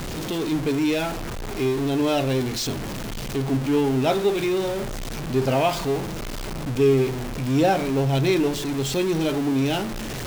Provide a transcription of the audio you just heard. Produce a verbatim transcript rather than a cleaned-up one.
Esto impedía eh, una nueva reelección. Él cumplió un largo periodo de trabajo, de guiar los anhelos y los sueños de la comunidad